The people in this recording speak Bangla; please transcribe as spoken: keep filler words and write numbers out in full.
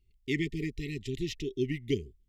এ ব্যাপারে তারা যথেষ্ট অভিজ্ঞ।